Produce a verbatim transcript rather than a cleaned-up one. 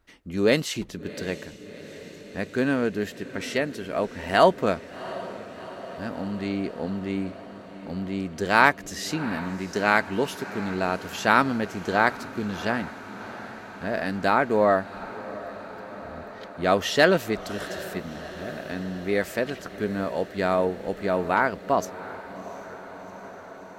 Yuanxi te betrekken. He, kunnen we dus de patiënt dus ook helpen he, om, die, om, die, om die draak te zien en om die draak los te kunnen laten of samen met die draak te kunnen zijn. He, en daardoor jouzelf weer terug te vinden he, en weer verder te kunnen op, jou, op jouw ware pad.